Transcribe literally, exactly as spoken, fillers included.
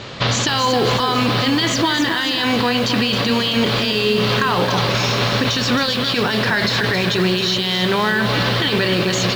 So um, in this one I am going to be doing a owl, which is really cute on cards for graduation, or anybody I guess